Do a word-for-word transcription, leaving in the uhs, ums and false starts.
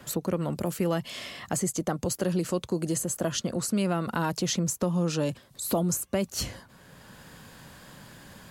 súkromnom profile. Asi ste tam postrehli fotku, kde sa strašne usmievam a teším z toho, že som späť.